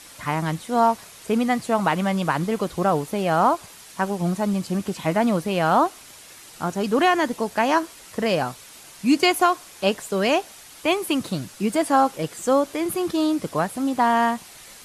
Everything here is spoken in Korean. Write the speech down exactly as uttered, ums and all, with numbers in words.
다양한 추억, 재미난 추억 많이 많이 만들고 돌아오세요. 사구공사님 재밌게 잘 다녀오세요. 어, 저희 노래 하나 듣고 올까요? 그래요. 유재석 엑소의 댄싱 킹. 유재석 엑소 댄싱 킹 듣고 왔습니다.